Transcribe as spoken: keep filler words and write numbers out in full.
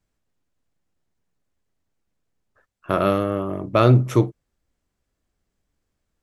Ha, ben çok